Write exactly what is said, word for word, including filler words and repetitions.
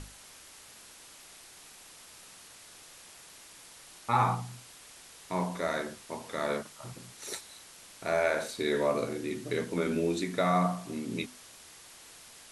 Ah, ok, ok, ok. Eh sì, guarda, ti dico, io come musica mi